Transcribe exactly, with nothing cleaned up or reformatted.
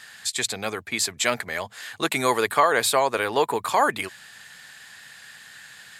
It's just another piece of junk mail. Looking over the card, I saw that a local car dealer